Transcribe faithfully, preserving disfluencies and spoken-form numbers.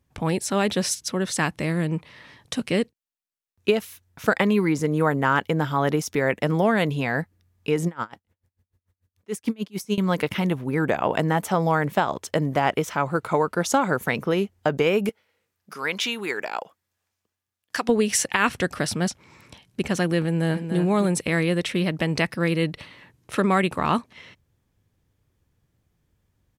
point, so I just sort of sat there and took it. If, for any reason, you are not in the holiday spirit, and Lauren here is not, this can make you seem like a kind of weirdo, and that's how Lauren felt, and that is how her coworker saw her, frankly, a big, Grinchy weirdo. A couple weeks after Christmas, because I live in the, in the New Orleans area, the tree had been decorated for Mardi Gras.